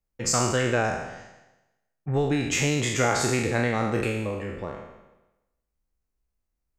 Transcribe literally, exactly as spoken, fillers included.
It's something that will be changed drastically depending on the game mode you're playing.